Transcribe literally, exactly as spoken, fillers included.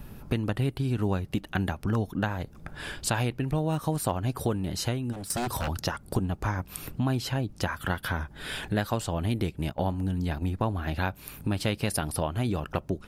เป็นประเทศที่รวยติดอันดับโลกได้สาเหตุเป็นเพราะว่าเขาสอนให้คนเนี่ยใช้เงินซื้อของจากคุณภาพไม่ใช่จากราคาและเขาสอนให้เด็กเนี่ยออมเงินอย่างมีเป้าหมายครับไม่ใช่แค่สั่งสอนให้หยอดกระปุก